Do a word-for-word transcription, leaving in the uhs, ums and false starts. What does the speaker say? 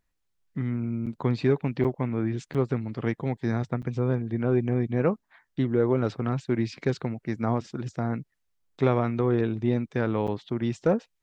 Mm, coincido contigo cuando dices que los de Monterrey como que nada están pensando en el dinero, dinero, dinero, y luego en las zonas turísticas como que nada más le están clavando el diente a los turistas